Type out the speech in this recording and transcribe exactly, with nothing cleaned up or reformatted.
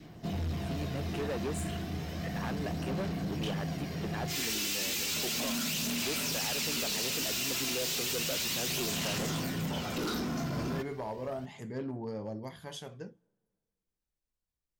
في هناك كده جسر اتعلق كده وبيعديك، بتعدي من من فوق نهر. جسر، عارف انت الحاجات القديمه دي اللي هي بتفضل بقى تتهز وانت ماشي. اللي بيبقى عبارة عن حبال و- والواح خشب ده.